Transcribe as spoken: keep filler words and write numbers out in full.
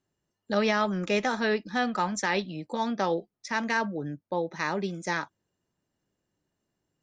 老友唔記得去香港仔漁光道參加緩步跑練習